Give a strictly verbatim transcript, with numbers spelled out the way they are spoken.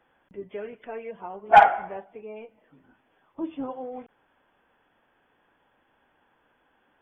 Did Jody tell you how we investigate? Oh,